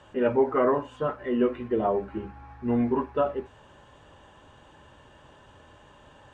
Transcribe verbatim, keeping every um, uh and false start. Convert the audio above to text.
e la bocca rossa e gli occhi glauchi, non brutta e